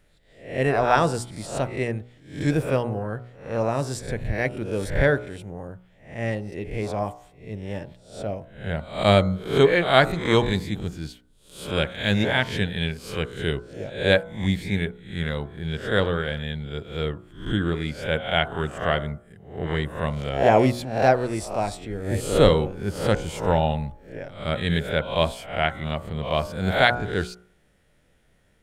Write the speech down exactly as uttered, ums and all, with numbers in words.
And it allows us to be sucked in to the film more. It allows us to connect with those characters more, and it pays off in the end. So yeah, um, so I think the opening sequence is slick, and the action in it is slick too. Yeah. That we've seen it, you know, in the trailer and in the, the pre-release, that backwards driving away from the yeah, we that released last year, right? So it's such a strong uh, image, that bus backing up from the bus, and the fact that there's